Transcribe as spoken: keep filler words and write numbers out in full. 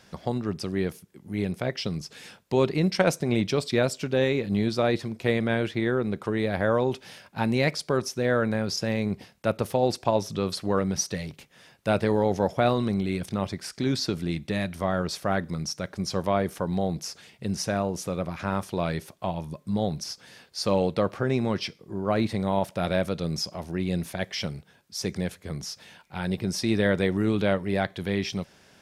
hundreds of re- reinfections. But interestingly, just yesterday, a news item came out here in the Korea Herald, and the experts there are now saying that the false positives were a mistake, that they were overwhelmingly, if not exclusively, dead virus fragments that can survive for months in cells that have a half-life of months. So they're pretty much writing off that evidence of reinfection significance. And you can see there they ruled out reactivation of